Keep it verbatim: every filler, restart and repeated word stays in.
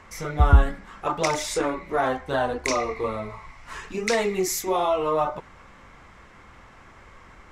So mine, I blush so bright that I glow, glow. You made me swallow up